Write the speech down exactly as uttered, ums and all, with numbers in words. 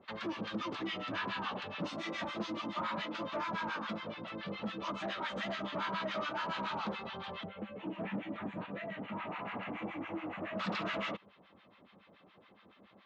Você vai ter